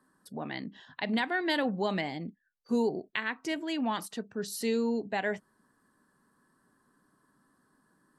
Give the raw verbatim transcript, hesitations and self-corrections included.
woman. I've never met a woman who actively wants to pursue better